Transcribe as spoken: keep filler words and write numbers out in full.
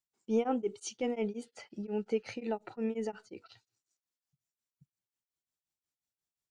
Bien des psychanalystes y ont écrit leurs premiers articles.